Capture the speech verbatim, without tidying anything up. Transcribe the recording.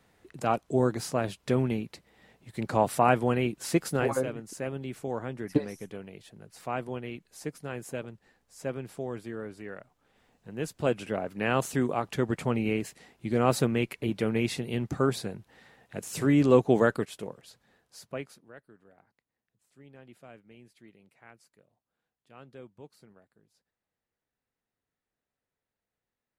dot org slash donate. You can call five one eight, six nine seven, seven four zero zero to make a donation. That's five one eight, six nine seven, seven four zero zero. And this pledge drive, now through October twenty-eighth, you can also make a donation in person at three local record stores. Spike's Record Rack at three ninety-five Main Street in Catskill. John Doe Books and Records